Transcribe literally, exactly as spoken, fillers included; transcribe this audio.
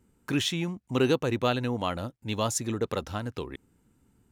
കൃഷിയും മൃഗപരിപാലനവുമാണ് നിവാസികളുടെ പ്രധാന തൊഴിൽ.